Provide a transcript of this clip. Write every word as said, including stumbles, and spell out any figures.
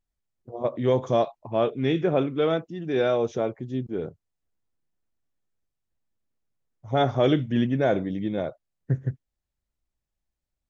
Ha- yok ha, ha- neydi, Haluk Levent değildi ya, o şarkıcıydı. Ha, Haluk Bilginer, Bilginer.